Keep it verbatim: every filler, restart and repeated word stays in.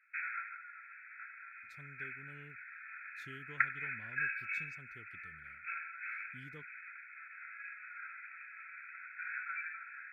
상대군을 제거하기로 마음을 굳힌 상태였기 때문에 이덕